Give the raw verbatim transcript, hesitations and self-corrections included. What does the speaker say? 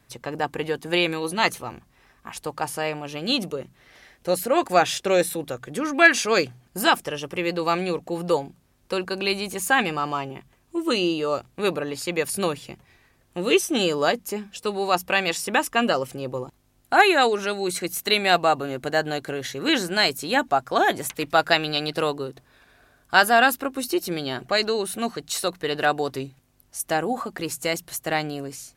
когда придет время узнать вам. А что касаемо женитьбы, то срок ваш трое суток дюж большой. Завтра же приведу вам Нюрку в дом. Только глядите сами, маманя. Вы ее выбрали себе в снохи. Вы с ней ладьте, чтобы у вас промеж себя скандалов не было. А я уживусь хоть с тремя бабами под одной крышей. Вы же знаете, я покладистый, пока меня не трогают. А за раз пропустите меня, пойду усну хоть часок перед работой». Старуха, крестясь, посторонилась.